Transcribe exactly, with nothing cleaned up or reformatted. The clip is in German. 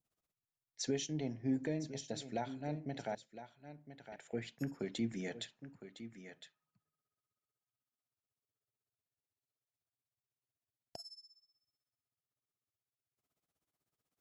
Zwischen den Hügeln ist das Flachland mit Reisfrüchten kultiviert.